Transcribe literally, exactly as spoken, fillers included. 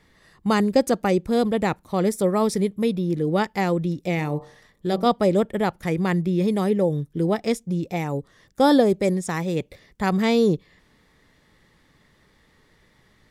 มันก็จะไปเพิ่มระดับคอเลสเตอรอลชนิดไม่ดีหรือว่า แอล ดี แอล แล้วก็ไปลดระดับไขมันดีให้น้อยลงหรือว่า เอส ดี แอล ก็เลยเป็นสาเหตุทำให้